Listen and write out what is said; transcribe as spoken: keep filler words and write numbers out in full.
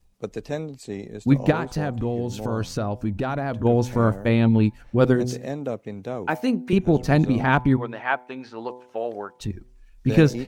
But the tendency is to we've got to have goals for ourselves. We've got to have goals for our family, whether it's to end up in doubt. I think people tend to be happier when they have things to look forward to. Because